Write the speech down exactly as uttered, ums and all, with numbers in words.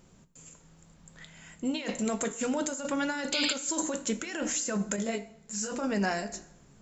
нет, но почему-то запоминает только слух, вот теперь все, блядь, запоминает.